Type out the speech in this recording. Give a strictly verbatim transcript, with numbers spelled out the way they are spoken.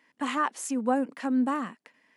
Perhaps you won't come back.